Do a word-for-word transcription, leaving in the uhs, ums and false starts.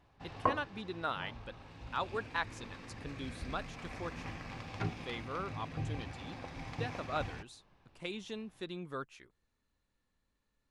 It cannot be denied, but outward accidents conduce much to fortune. Favor, opportunity, death of others, occasion fitting virtue.